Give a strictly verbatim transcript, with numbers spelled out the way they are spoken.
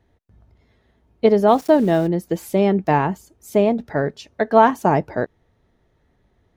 It is also known as the sand bass, sand perch, or glasseye perch.